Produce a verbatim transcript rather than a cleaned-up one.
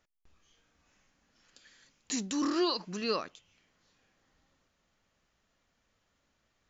ты дурак блядь